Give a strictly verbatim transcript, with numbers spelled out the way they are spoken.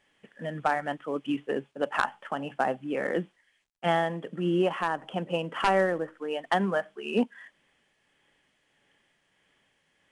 and environmental abuses for the past twenty-five years. And we have campaigned tirelessly and endlessly